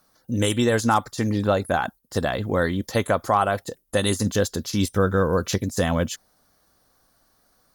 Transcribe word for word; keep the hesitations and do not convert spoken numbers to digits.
maybe there's an opportunity like that today where you pick a product that isn't just a cheeseburger or a chicken sandwich.